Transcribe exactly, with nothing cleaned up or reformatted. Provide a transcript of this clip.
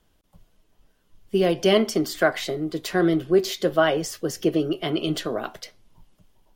The ident instruction determined which device was giving an interrupt.